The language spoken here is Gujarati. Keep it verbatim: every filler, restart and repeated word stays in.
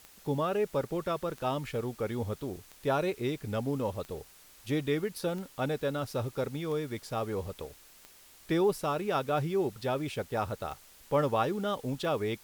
કુમારે પરપોટા પર કામ શરૂ કર્યું હતું ત્યારે એક નમૂનો હતો, જે ડેવિડસન અને તેના સહકર્મીઓએ વિકસાવ્યો હતો. તેઓ સારી આગાહીઓ ઉપજાવી શક્યા હતા, પણ વાયુના ઊંચા વેગ